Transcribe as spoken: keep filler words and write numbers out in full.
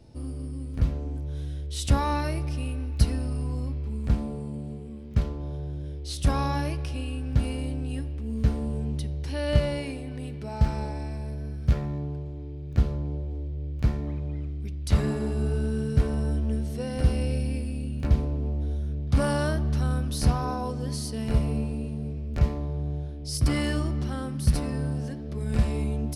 Striking to a wound, striking in your wound to pay me back. Return of vein, blood pumps all the same, still pumps to